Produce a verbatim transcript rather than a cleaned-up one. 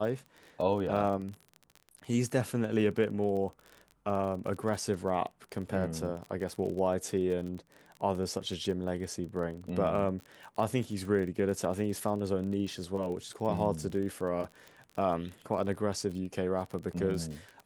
live. Oh yeah. Um, he's definitely a bit more um, aggressive rap compared mm. to, I guess, what Y T and others such as Jim Legacy bring. Mm. But um, I think he's really good at it. I think he's found his own niche as well, which is quite mm. hard to do for a um, quite an aggressive U K rapper, because mm.